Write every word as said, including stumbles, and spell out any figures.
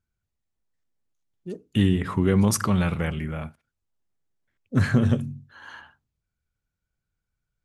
Y juguemos con la realidad.